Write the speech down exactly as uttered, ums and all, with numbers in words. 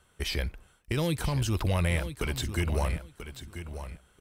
It only comes with one amp, but it's a good one. But it's a good one.